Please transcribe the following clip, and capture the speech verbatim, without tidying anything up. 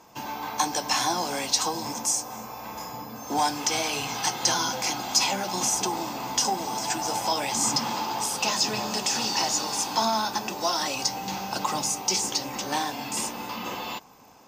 and the power it holds. One day, a dark and terrible storm tore through the forest, scattering the tree petals far and wide across distant lands.